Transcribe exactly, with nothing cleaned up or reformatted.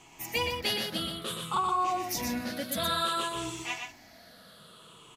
all through the town.